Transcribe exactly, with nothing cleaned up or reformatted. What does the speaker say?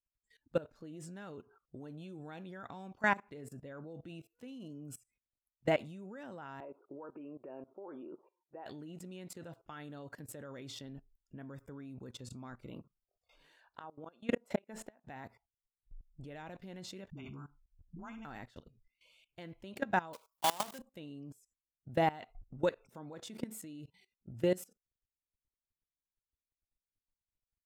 But please note, when you run your own practice, there will be things that you realize were being done for you. That leads me into the final consideration, number three, which is marketing. I want you to take a step back, get out a pen and sheet of paper right now, actually, and think about all the things that, what from what you can see, this